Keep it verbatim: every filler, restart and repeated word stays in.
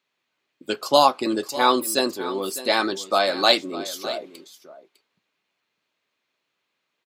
The clock in the town center was damaged by a lightning strike.